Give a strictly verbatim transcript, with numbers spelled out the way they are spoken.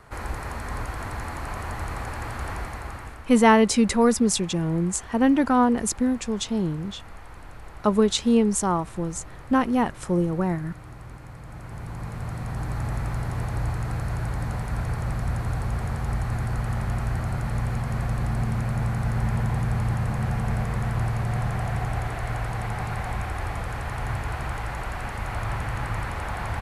His attitude towards Mister Jones had undergone a spiritual change, of which he himself was not yet fully aware.